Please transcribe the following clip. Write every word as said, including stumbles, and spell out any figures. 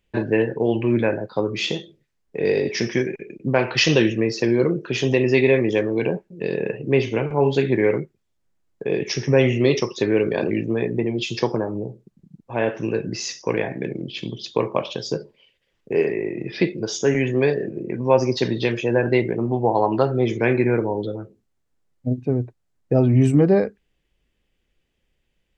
de olduğuyla alakalı bir şey. E, çünkü ben kışın da yüzmeyi seviyorum. Kışın denize giremeyeceğime göre e, mecburen havuza giriyorum. E, çünkü ben yüzmeyi çok seviyorum yani. Yüzme benim için çok önemli. Hayatımda bir spor yani benim için bu spor parçası. E, fitness'ta yüzme vazgeçebileceğim şeyler değil benim. Bu bağlamda mecburen giriyorum havuza ben. Evet, evet. Ya yüzmede